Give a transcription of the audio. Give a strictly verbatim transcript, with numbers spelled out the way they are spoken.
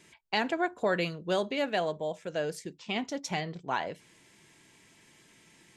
and a recording will be available for those who can't attend live.